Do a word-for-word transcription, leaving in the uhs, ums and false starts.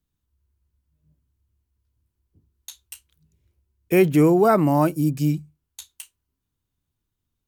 Ejò wà mọ́ igi